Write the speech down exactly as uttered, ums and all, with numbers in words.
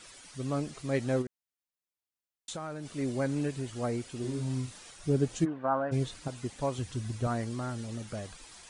The monk made no reply. He silently wended his way to the room where the two valets had deposited the dying man on a bed.